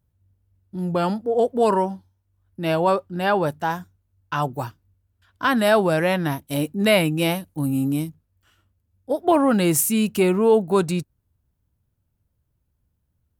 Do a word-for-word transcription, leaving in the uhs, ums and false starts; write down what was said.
Mgbe ụkpụrụ na-eweta àgwà a na-ewere na-enye onyinye, ụkpụrụ na-esi ike ruo ogo dị